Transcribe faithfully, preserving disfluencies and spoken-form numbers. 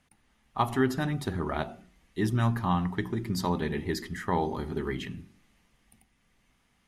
After returning to Herat, Ismail Khan quickly consolidated his control over the region.